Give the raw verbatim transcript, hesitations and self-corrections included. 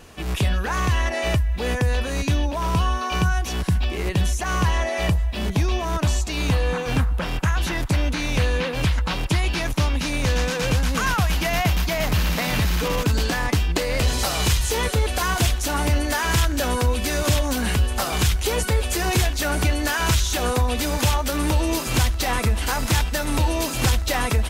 You can ride it wherever you want, get inside it and you wanna steer, but I'm shifting gears, I'll take it from here. Oh yeah, yeah, and it goes like this. uh, Take me by the tongue and I know you, uh, kiss me till you're drunk and I'll show you all the moves like Jagger. I've got the moves like Jagger.